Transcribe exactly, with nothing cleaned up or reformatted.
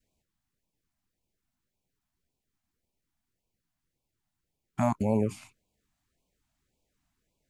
Tamam olur.